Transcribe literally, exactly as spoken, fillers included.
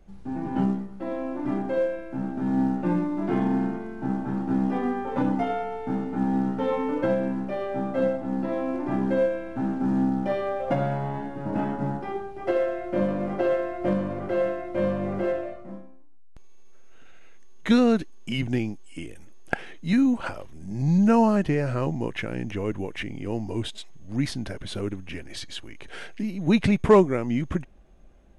Good evening, Ian. You have no idea how much I enjoyed watching your most recent episode of Genesis Week, the weekly program you produce.